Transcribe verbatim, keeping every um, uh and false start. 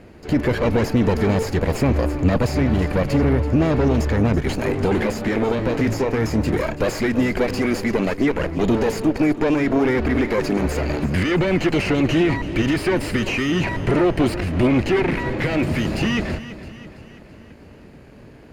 скидках от восьми до двенадцати процентов на последние квартиры на Оболонской набережной. Только с первого по тридцатое сентября последние квартиры с видом на Днепр будут доступны по наиболее привлекательным ценам. Две банки тушенки, пятьдесят свечей, пропуск в бункер, конфетти.